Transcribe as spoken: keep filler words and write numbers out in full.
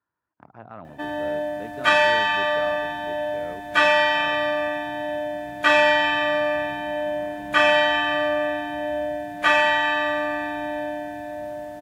I, I don't want to lose those. They've done a really good job in this show.